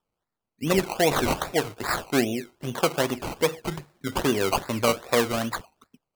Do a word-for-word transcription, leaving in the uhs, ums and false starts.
Many courses taught at the school incorporated selected materials from both programs.